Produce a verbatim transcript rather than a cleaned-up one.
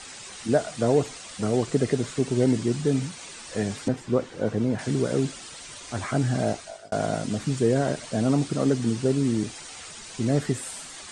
لأ ده هو ده هو كده، كده صوته جامد جدًا، آآ في نفس الوقت أغانيه حلوة أوي، ألحانها آآ ما فيش زيّها، يعني أنا ممكن أقول لك بالنسبة لي تنافس